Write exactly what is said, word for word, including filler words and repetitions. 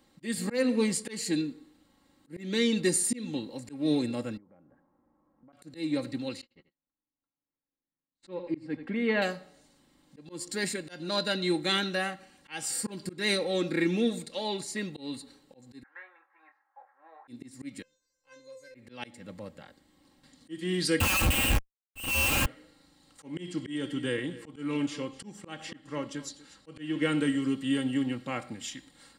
This railway station remained the symbol of the war in northern Uganda. But today you have demolished it. So it's a clear demonstration that northern Uganda has from today on removed all symbols of the remaining things of war in this region. And we're very delighted about that. It is a for me to be here today for the launch of two flagship projects of the Uganda-European Union Partnership,